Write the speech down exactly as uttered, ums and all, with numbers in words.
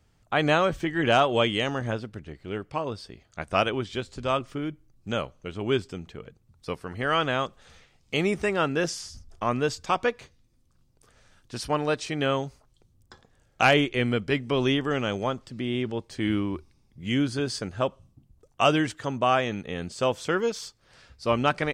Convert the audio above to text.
I now have figured out why Yammer has a particular policy. I thought it was just to dog food. No, there's a wisdom to it. So from here on out, anything on this on this topic, just want to let you know, I am a big believer and I want to be able to use this and help others come by and, and self-service. So I'm not going